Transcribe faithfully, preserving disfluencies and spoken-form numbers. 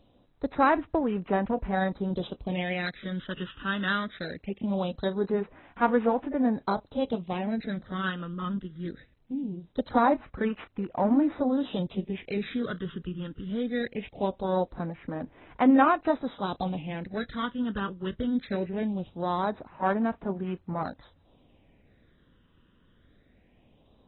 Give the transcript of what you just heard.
The tribes believe gentle parenting disciplinary actions such as timeouts or taking away privileges have resulted in an uptick of violence and crime among the youth. Mm. The tribes preach the only solution to this issue of disobedient behavior is corporal punishment, and not just a slap on the hand. We're talking about whipping children with rods hard enough to leave marks.